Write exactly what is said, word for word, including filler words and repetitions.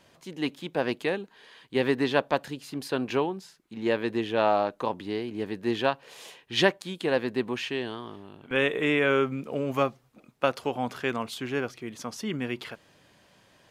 De l'équipe avec elle, il y avait déjà Patrick Simpson-Jones, il y avait déjà Corbier, il y avait déjà Jackie qu'elle avait débauché. Hein. Mais, et euh, on va pas trop rentrer dans le sujet parce qu'il est sensible, mais Rick